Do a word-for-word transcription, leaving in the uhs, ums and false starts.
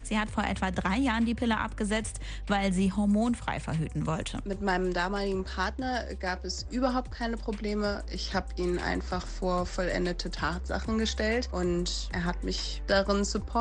Sie hat vor etwa drei Jahren die Pille abgesetzt, weil sie hormonfrei verhüten wollte. Mit meinem damaligen Partner gab es überhaupt keine Probleme. Ich habe ihn einfach vor vollendete Tatsachen gestellt und er hat mich darin supportet.